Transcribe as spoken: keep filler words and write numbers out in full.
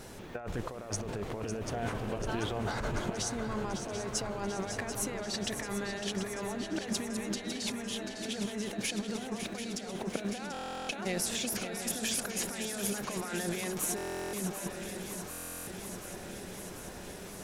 Ja tylko raz do tej pory leciałem, chyba zbliżona. Właśnie mama poleciała na wakacje, właśnie czekamy, żeby ją odebrać, więc wiedzieliśmy, że, że będzie ta przebudowa w poniedziałku, prawda? Jest, wszystko jest, wszystko jest fajnie oznakowane, więc...